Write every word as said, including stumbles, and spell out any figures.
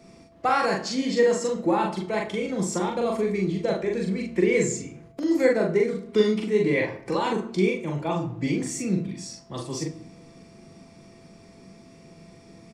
Paraty geração quatro, para quem não sabe, ela foi vendida até dois mil e treze. Um verdadeiro tanque de guerra. Claro que é um carro bem simples, mas você